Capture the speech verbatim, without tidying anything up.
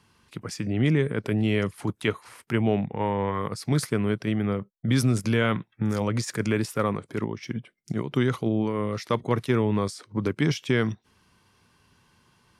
По соседней миле. Это не фудтех в прямом э, смысле, но это именно бизнес для, логистика для ресторана в первую очередь. И вот уехал, э, штаб-квартира у нас в Будапеште.